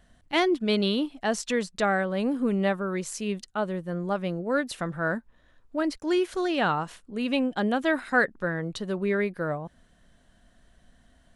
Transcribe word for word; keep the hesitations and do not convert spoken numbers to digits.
And Minnie, Esther's darling, who never received other than loving words from her, went gleefully off, leaving another heartburn to the weary girl.